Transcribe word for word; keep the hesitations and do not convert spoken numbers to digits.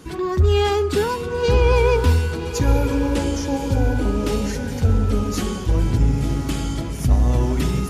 我念着你，假如说我不是真的喜欢你，早已